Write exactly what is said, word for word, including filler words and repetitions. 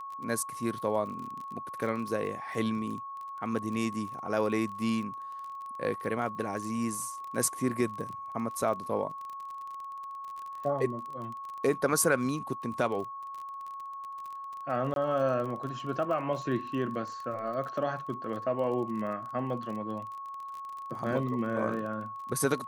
ناس كتير طبعا ممكن تتكلم زي حلمي، محمد هنيدي، علاء ولي الدين، آه، كريم عبد العزيز، ناس كتير جدا، محمد سعد طبعا. إت- فاهمك اه. انت مثلا مين كنت متابعه؟ انا ما كنتش بتابع مصري كتير، بس اكتر واحد كنت بتابعه محمد رمضان. أنت محمد فاهم آه، رمضان. يعني. بس انت كنت